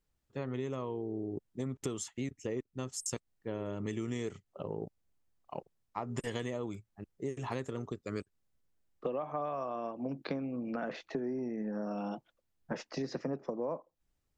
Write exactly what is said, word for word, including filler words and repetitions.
تعمل ايه لو نمت وصحيت لقيت نفسك آه، مليونير او او حد غني قوي؟ يعني ايه الحاجات اللي ممكن تعملها؟ صراحة ممكن اشتري اشتري سفينة فضاء،